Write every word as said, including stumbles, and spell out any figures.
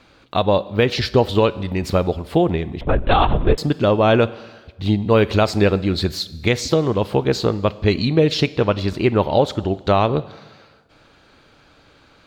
Aber welchen Stoff sollten die in den zwei Wochen vornehmen? Ich meine, da haben wir jetzt mittlerweile die neue Klassenlehrerin, die uns jetzt gestern oder vorgestern was per E-Mail schickte, was ich jetzt eben noch ausgedruckt habe.